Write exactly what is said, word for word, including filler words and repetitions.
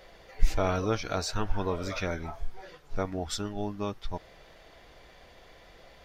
فرداش از هم خداحافظی کردیم و محسن قول داد تا